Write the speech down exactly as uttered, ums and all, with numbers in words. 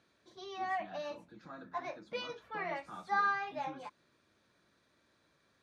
here is a bit big for our side, and yeah.